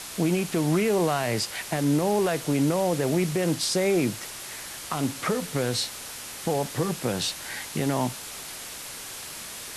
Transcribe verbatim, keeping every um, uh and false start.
We need to realize and know like we know that we've been saved on purpose, for a purpose, you know.